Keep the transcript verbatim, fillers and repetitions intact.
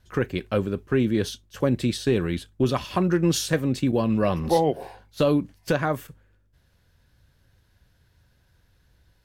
cricket over the previous twenty series was one hundred seventy-one runs. Whoa. So to have